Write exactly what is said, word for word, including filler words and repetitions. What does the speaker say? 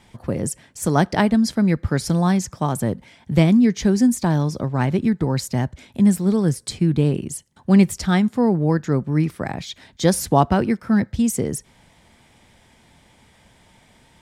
quiz, select items from your personalized closet, then your chosen styles arrive at your doorstep in as little as two days. When it's time for a wardrobe refresh, just swap out your current pieces,